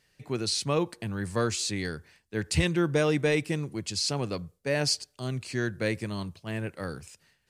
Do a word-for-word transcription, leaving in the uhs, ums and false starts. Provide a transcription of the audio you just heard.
with a smoke and reverse sear. Their tender belly bacon, which is some of the best uncured bacon on planet Earth.